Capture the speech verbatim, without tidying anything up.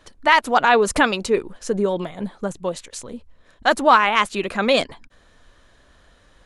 "That's what I was coming to," said the old man, less boisterously. "That's why I asked you to come in."